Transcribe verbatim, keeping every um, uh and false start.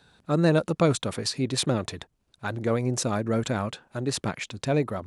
and then at the post office he dismounted, and going inside wrote out and dispatched a telegram.